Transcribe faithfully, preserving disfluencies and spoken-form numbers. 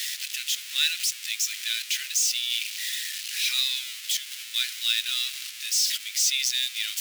potential lineups and things like that, and try to see how Tuukka might line up this coming season. You know,